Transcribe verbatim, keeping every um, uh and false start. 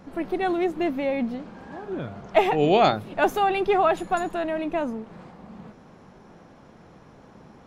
Porque ele é Luiz de verde. Olha. Boa! Eu sou o Link roxo, o Panetone é o Link azul.